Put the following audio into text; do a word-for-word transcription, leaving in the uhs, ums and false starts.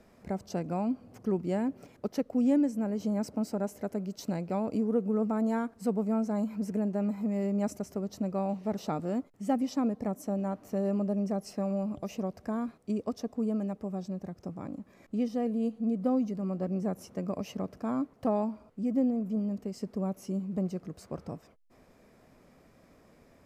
sprawczego w klubie. Oczekujemy znalezienia sponsora strategicznego i uregulowania zobowiązań względem miasta stołecznego Warszawy. Zawieszamy pracę nad modernizacją ośrodka i oczekujemy na poważne traktowanie. Jeżeli nie dojdzie do modernizacji tego ośrodka, to jedynym winnym w tej sytuacji będzie klub sportowy.